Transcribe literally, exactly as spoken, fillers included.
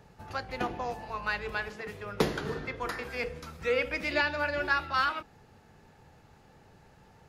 പത്തിനൊപ്പം മത്സരിച്ചുകൊണ്ട് ഊട്ടി പൊട്ടിച്ച് ജയിപ്പിച്ചില്ല എന്ന് പറഞ്ഞുകൊണ്ട് ആ പാവം